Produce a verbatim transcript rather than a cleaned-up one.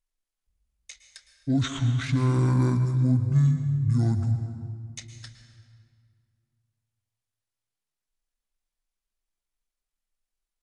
Oṣù Ṣẹẹrẹ ni mo bí Bíọ́dún.